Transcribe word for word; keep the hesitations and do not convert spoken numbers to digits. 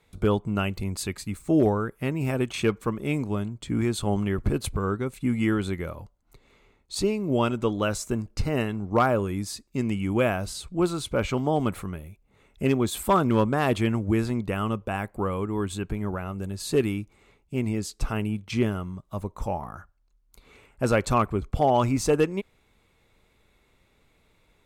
built in nineteen sixty-four, and he had it shipped from England to his home near Pittsburgh a few years ago. Seeing one of the less than ten Rileys in the U S was a special moment for me, and it was fun to imagine whizzing down a back road or zipping around in a city in his tiny gem of a car. As I talked with Paul, he said that